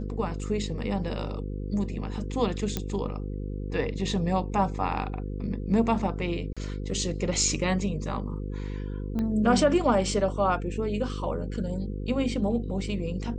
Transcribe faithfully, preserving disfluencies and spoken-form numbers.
不管出于什么样的目的嘛，他做了就是做了，对，就是没有办法没没有办法被就是给他洗干净，你知道吗？然后像另外一些的话，比如说一个好人可能因为一些某某些原因他